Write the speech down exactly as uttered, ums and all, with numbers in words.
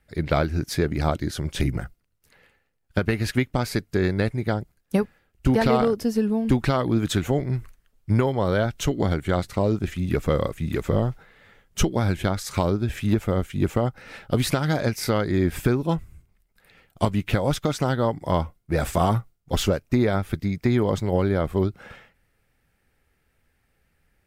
en lejlighed til, at vi har det som tema. Rebecca, skal vi ikke bare sætte uh, natten i gang? Jo, du er jeg klar, er ud til telefonen. Du er klar ude ved telefonen. Nummeret er tooghalvfjerds tredive fireogfyrre fireogfyrre. tooghalvfjerds tredive fireogfyrre fireogfyrre. Og vi snakker altså øh, fædre. Og vi kan også godt snakke om at være far. Hvor svært det er, fordi det er jo også en rolle, jeg har fået.